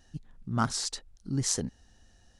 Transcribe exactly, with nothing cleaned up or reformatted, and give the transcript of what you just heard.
must listen.